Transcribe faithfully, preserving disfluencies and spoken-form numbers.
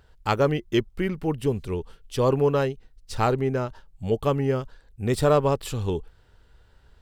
আগামী এপ্রিল পর্যন্ত চরমোনাই, ছারছিনা, মোকামিয়া, নেছারাবাদসহ